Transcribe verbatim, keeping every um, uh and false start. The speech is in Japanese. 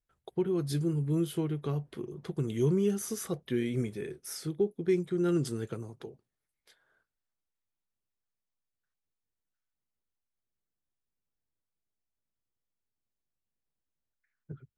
これは自分の文章力アップ、特に読みやすさっていう意味ですごく勉強になるんじゃないかなと。